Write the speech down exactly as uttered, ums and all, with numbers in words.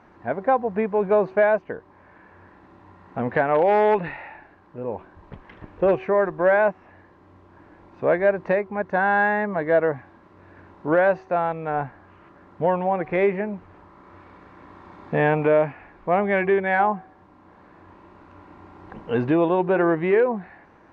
Have a couple people it goes faster. I'm kind of old, a little, little short of breath, so I got to take my time. I got to rest on uh, more than one occasion. And uh, what I'm going to do now is do a little bit of review.